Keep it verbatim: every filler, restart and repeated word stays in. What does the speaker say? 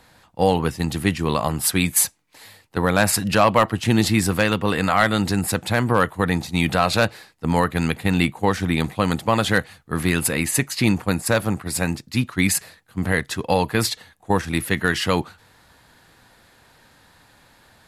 all with individual en-suites. There were less job opportunities available in Ireland in September, according to new data. The Morgan McKinley Quarterly Employment Monitor reveals a sixteen point seven percent decrease compared to August. Quarterly figures show